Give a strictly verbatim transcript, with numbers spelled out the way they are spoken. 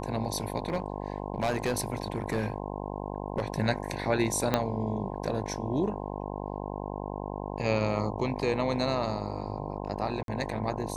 قعدت هنا مصر فترة، وبعد كده سافرت تركيا، رحت هناك حوالي سنة وثلاث شهور. آه كنت ناوي ان انا اتعلم هناك، انا معدل